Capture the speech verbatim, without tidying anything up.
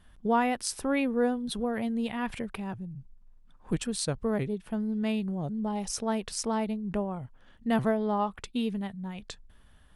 Wyatt's three rooms were in the after cabin, which was separated from the main one by a slight sliding door, never locked even at night.